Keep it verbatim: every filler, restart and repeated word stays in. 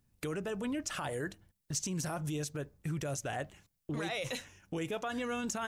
Go to bed when you're tired. It seems obvious, but who does that? Wake, right. Wake up on your own time